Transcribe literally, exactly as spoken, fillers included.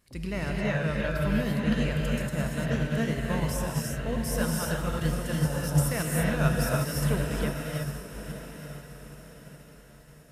Till glädje över att få möjlighet att tävla vidare i basen. Oddsen hade favoriten Måns Zelmerlöw som den troliga